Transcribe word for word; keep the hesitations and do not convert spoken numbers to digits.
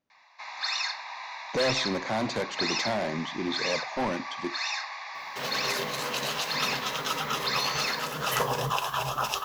Thus, in the context of the times, it is abhorrent to the